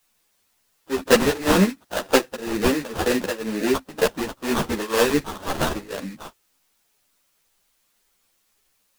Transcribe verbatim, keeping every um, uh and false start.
Posteriorment ha estat president del Centre d'Enigmística i Estudis Filològics a Miami.